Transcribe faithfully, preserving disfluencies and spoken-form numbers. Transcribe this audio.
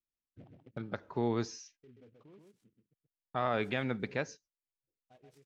البكوس. اه، جاي من البكاس.